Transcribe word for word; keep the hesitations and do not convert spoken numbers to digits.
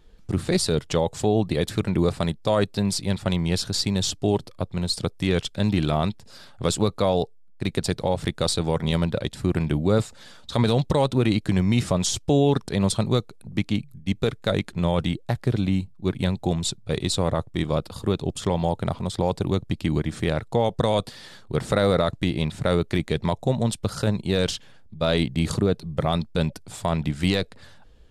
Professor Jacques Voll, die uitvoerende hoof van die Titans, een van die mees gesiene sportadministrateurs in die land, was ook al Cricket Suid-Afrika se waarnemende uitvoerende hoof. Ons gaan met hom praat oor die ekonomie van sport en ons gaan ook bietjie dieper kyk na die Eckerley ooreenkoms by S A Rugby wat groot opslaa maak en dan gaan ons later ook bietjie oor die V R K praat, oor vroue rugby en vroue cricket. Maar kom ons begin eers by die groot brandpunt van die week.